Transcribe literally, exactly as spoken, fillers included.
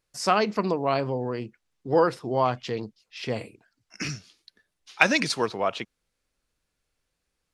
aside from the rivalry, worth watching? Shane? I think it's worth watching.